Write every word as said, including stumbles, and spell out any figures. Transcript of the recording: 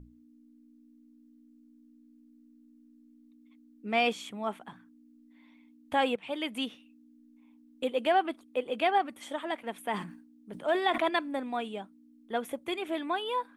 ماشي، موافقة. طيب حل دي. الإجابة بت... الإجابة بتشرح لك نفسها، بتقول لك أنا ابن المية، لو سبتني في المية